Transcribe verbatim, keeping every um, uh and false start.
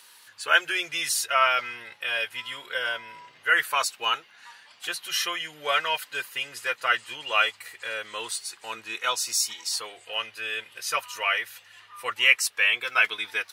So I'm doing this um, uh, video, um, very fast one, just to show you one of the things that I do like uh, most on the L C C, so on the self-drive for the Xpeng, and I believe that